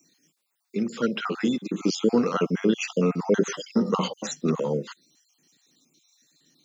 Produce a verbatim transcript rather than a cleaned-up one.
Infanterie-Division allmählich eine neue Front nach Osten auf.